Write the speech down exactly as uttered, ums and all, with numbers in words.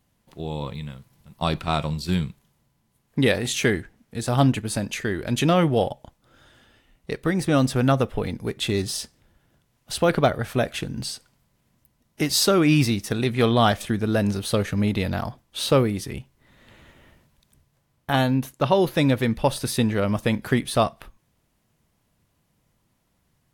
or, you know, an iPad on Zoom. Yeah, it's true. It's one hundred percent true. And do you know what? It brings me on to another point, which is, I spoke about reflections. It's so easy to live your life through the lens of social media now. So easy. And the whole thing of imposter syndrome, I think, creeps up